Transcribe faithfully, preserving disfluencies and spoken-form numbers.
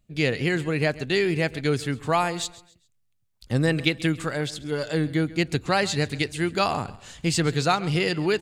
get it. Here's what he'd have to do. He'd have to go through Christ. And then to get through Christ, uh, get to Christ, you'd have to get through God. He said, because I'm hid with